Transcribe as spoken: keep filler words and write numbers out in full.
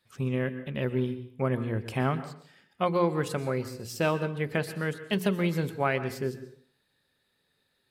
cleaner in every one of your accounts. I'll go over some ways to sell them to your customers and some reasons why this is